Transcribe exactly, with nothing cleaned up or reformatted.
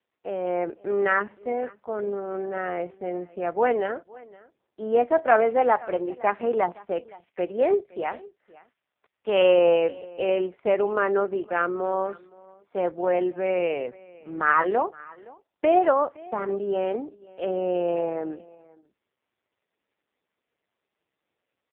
eh, nace con una esencia buena y es a través del aprendizaje y las experiencias que el ser humano, digamos, se vuelve malo, pero también eh,